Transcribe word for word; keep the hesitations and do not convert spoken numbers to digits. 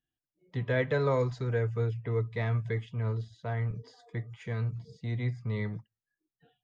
The title also refers to a Camp fictional science fiction series named